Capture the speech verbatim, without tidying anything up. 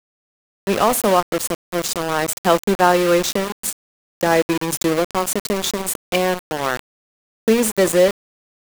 We also offer some personalized health evaluations, diabetes doula consultations, and more. Please visit